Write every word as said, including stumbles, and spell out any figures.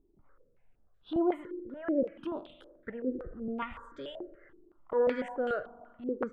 he was he was a dick, but he was nasty. And I just thought he was